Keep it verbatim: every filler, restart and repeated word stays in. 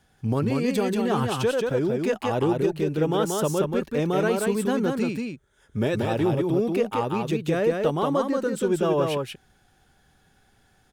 મને એ જાણીને આશ્ચર્ય થયું કે આરોગ્ય કેન્દ્રમાં સમર્પિત એમ.આર.આઈ. સુવિધા નથી. મેં ધાર્યું હતું કે આવી જગ્યાએ તમામ અદ્યતન સુવિધાઓ હશે.